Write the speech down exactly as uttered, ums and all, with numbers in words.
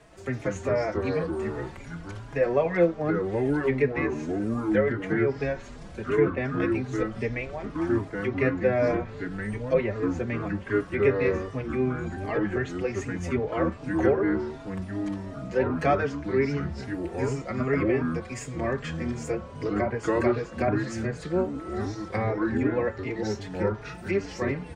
Spring Festa event. The lower one, the lower you get this. There are three of them. The three of them. I think it's the main one. You get the. You, oh yeah, it's the main one. You get this when you are first place in C O R core. The Goddess Greeting is another event that is in March, and it's the Goddess Goddess Goddess Festival. Uh, you are able to get this frame.